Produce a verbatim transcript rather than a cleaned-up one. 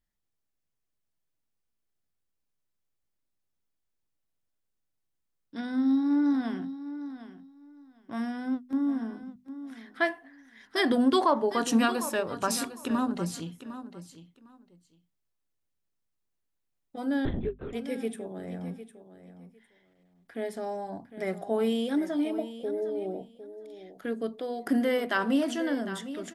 음, 음, 음. 하, 근데 농도가 뭐가 중요하겠어요. 맛있기만 하면 되지. 저는 요리 되게 좋아해요. 그래서, 네, 거의 항상 해 먹고, 그리고 또, 근데 남이 해주는 음식도